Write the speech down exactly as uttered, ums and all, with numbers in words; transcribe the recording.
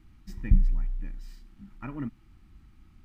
things like this. I don't want to